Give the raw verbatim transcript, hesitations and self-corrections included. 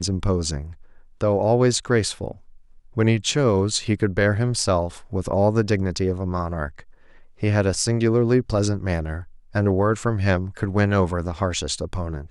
imposing, though always graceful. When he chose, he could bear himself with all the dignity of a monarch. He had a singularly pleasant manner, and a word from him could win over the harshest opponent.